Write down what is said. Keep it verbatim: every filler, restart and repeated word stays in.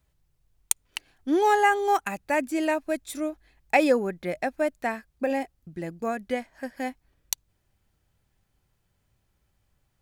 Ŋɔ la ŋɔ atadi la ƒe tsro eye wòɖe eƒe ta kple blegbɔ ɖe xexe.